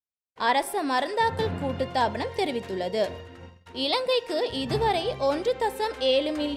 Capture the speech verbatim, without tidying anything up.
அரச மருந்தாக்கல் கூட்டுத்தாபனம் தெரிவித்துள்ளது. இலங்கைக்கு இதுவரை ஒன்று தசம் ஏழு மில்லியன்